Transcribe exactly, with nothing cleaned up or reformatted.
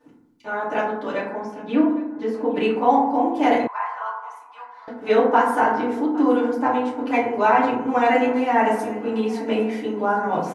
A tradutora conseguiu descobrir como, como que era a linguagem, ela conseguiu ver o passado e o futuro, justamente porque a linguagem não era linear, assim, com início, meio e fim, igual a nossa.